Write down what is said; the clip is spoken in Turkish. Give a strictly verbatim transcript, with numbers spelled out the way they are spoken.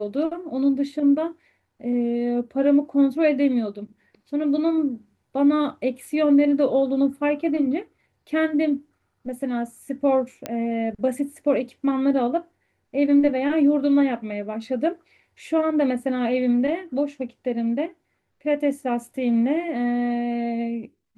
Onun dışında e, paramı kontrol edemiyordum. Sonra bunun bana eksi yönleri de olduğunu fark edince kendim mesela spor, e, basit spor ekipmanları alıp evimde veya yurdumda yapmaya başladım. Şu anda mesela evimde boş vakitlerimde pilates lastiğimle e,